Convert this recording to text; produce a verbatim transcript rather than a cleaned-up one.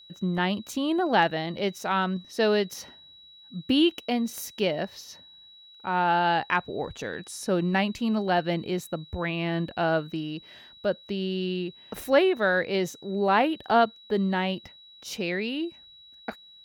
It's nineteen eleven. It's um so it's Beak and Skiff's uh apple orchards. So nineteen eleven is the brand of the, but the flavor is Light Up the Night cherry.